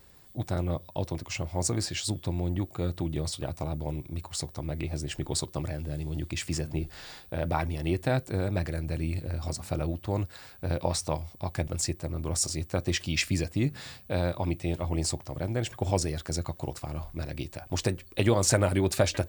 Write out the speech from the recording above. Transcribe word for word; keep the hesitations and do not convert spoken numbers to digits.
utána automatikusan hazavisz, és az úton mondjuk tudja azt, hogy általában mikor szoktam megéhezni, és mikor szoktam rendelni mondjuk, és fizetni bármilyen ételt, megrendeli hazafele úton azt a, a kedvenc éttermemből azt az ételt, és ki is fizeti, amit én, ahol én szoktam rendelni, és mikor hazaérkezek, akkor ott vár a meleg étel. Most egy, egy olyan szenáriót festett